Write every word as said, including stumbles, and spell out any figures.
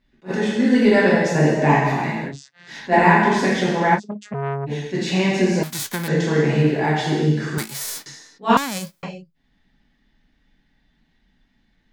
But there's really good evidence that it backfires. That after sexual harassment, the chances of discriminatory behavior actually increase. Why?